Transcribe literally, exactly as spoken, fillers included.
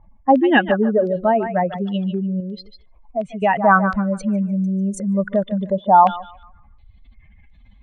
I do not believe it will bite, Raggedy Andy mused, as he got down upon his hands and knees and looked up into the shell.